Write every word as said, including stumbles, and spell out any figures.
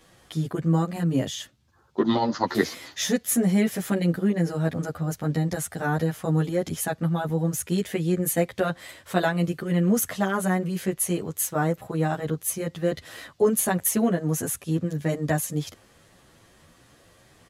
Guten Morgen, Herr Miersch. Guten Morgen, Frau Kiss. Schützenhilfe von den Grünen, so hat unser Korrespondent das gerade formuliert. Ich sage nochmal, worum es geht. Für jeden Sektor verlangen die Grünen, muss klar sein, wie viel C O zwei pro Jahr reduziert wird. Und Sanktionen muss es geben, wenn das nicht